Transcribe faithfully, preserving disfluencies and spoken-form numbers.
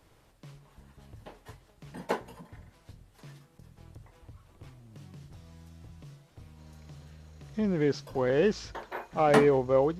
Y después ahí eu vou